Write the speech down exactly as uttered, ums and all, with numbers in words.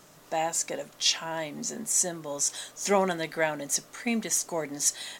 basket of chimes and cymbals thrown on the ground in supreme discordance